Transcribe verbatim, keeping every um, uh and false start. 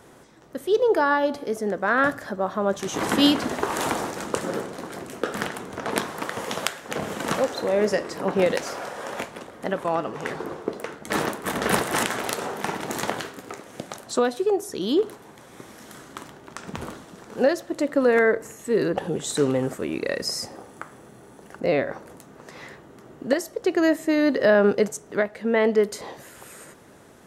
The feeding guide is in the back about how much you should feed. Oops, where is it? Oh, here it is. At the bottom here. So as you can see, this particular food, let me zoom in for you guys. There. This particular food, um, it's recommended